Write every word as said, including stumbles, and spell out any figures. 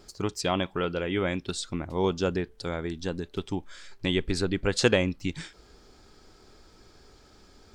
costruzione, quello della Juventus, come avevo già detto e avevi già detto tu negli episodi precedenti.